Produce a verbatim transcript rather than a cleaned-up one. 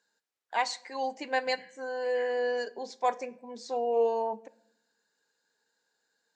Acho que ultimamente eh, o Sporting começou